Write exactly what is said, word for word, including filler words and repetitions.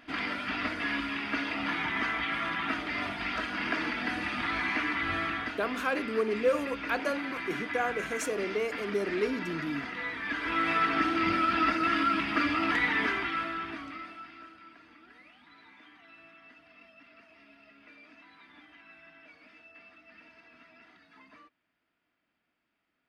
tamharid woni lewru adandu e hitande hesere nde e nder leydi ndi.